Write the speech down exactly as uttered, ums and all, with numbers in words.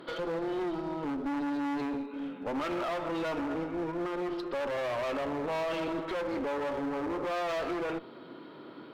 ومن أظلم ممن افترى على الله الكذب وهو يدعى إلى